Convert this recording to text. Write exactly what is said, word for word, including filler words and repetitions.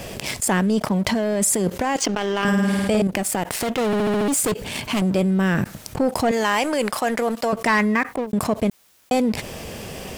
สามีของเธอสืบราชบัลลังก์เป็นกษัตริย์เฟโดรที่สิบแห่งเดนมาร์กผู้คนหลายหมื่นคนรวมตัวกันณกรุงโคเปนเฮเกน